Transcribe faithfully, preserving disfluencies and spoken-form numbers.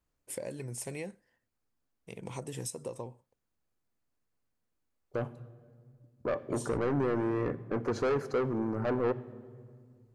في اقل من ثانيه، يعني محدش هيصدق طبعا. صح. لا بس وكمان يعني انت شايف طيب ان هل هو